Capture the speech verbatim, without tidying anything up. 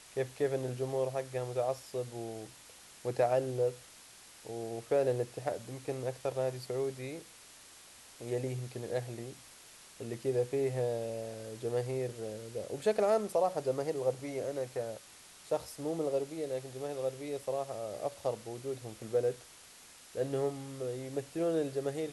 كيف كيف إن الجمهور حقها متعصب و... متعلق. وفعلا الاتحاد يمكن أكثر نادي سعودي، يليه يمكن الأهلي، اللي كذا فيه جماهير ذا. وبشكل عام صراحة جماهير الغربية، أنا كشخص مو من الغربية لكن جماهير الغربية صراحة أفخر بوجودهم في البلد، لأنهم يمثلون الجماهير